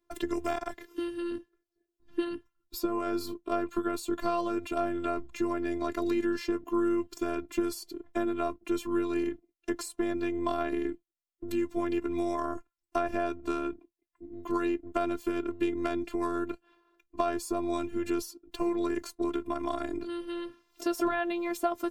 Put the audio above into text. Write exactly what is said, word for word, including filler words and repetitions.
have to go back. So as I progressed through college, I ended up joining like a leadership group that just ended up just really expanding my viewpoint even more. I had the great benefit of being mentored by someone who just totally exploded my mind. Mm-hmm. So surrounding yourself with